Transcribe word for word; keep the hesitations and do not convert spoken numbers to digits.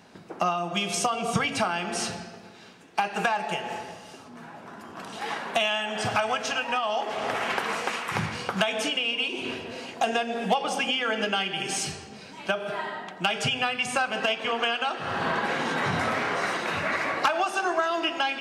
Uh, we've sung three times at the Vatican. And I want you to know, nineteen eighty, and then what was the year in the nineties? The, nineteen ninety-seven, thank you, Amanda. I wasn't around in ninety.